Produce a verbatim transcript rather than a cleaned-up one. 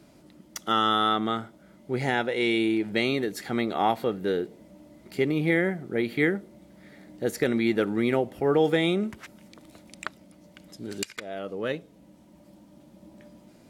Um, we have a vein that's coming off of the kidney here, right here. That's going to be the renal portal vein. Let's move this guy out of the way.